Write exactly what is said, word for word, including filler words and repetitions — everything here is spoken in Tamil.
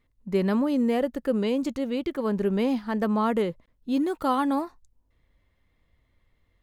தினமும் இந்நேரத்துக்கு மேய்ஞ்சிட்டு வீட்டுக்கு வந்துருமே அந்த மாடு, இன்னும் காணோம்.